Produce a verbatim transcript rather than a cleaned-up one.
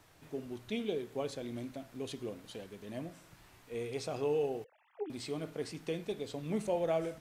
combustible del cual se alimentan los ciclones. O sea que tenemos eh, esas dos condiciones preexistentes que son muy favorables